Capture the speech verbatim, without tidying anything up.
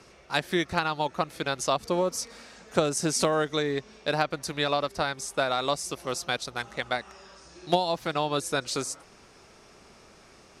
I feel kind of more confidence afterwards, because historically it happened to me a lot of times that I lost the first match and then came back more often almost than just